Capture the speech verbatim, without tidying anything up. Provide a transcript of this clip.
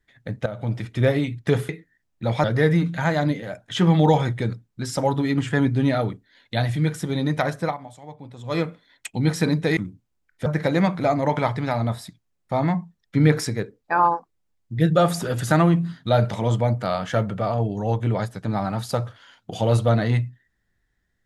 انت كنت في ابتدائي طفل، لو حد اعدادي ها يعني شبه مراهق كده لسه برضو ايه مش فاهم الدنيا قوي. يعني في ميكس بين ان انت عايز تلعب مع صحابك وانت صغير، وميكس ان انت ايه في حد يكلمك لا انا راجل هعتمد على نفسي. فاهمه؟ في ميكس كده. اه. جيت بقى في في ثانوي، لا انت خلاص بقى انت شاب بقى وراجل وعايز تعتمد على نفسك، وخلاص بقى انا ايه